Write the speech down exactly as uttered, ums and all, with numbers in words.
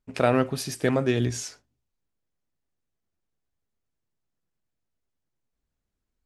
entrar no ecossistema deles.